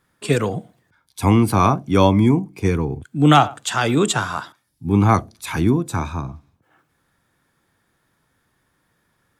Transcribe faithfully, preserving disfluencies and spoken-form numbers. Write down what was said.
계로. 정사 염유 계로. 문학 자유자하. 문학 자유자하.